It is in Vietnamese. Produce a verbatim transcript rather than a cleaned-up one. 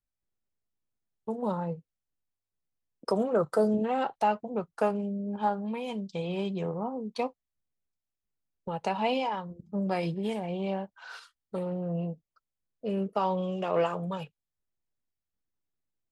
Đúng rồi. Cũng được cưng đó, tao cũng được cưng hơn mấy anh chị giữa một chút. Mà tao thấy à, Phong Bì với lại ờ, ừ, ừ, con đầu lòng mày.